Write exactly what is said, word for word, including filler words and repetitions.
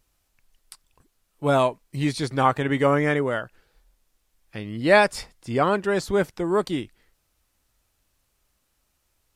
well, he's just not going to be going anywhere. And yet, DeAndre Swift, the rookie,